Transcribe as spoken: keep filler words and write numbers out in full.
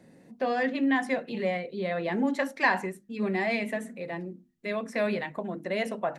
todo el gimnasio y, le, y había muchas clases y una de esas eran de boxeo y eran como tres o cuatro